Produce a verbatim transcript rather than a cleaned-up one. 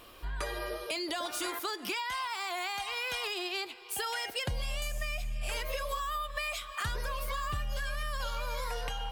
And don't you forget, so if you need me, if you want me, I'm gonna follow.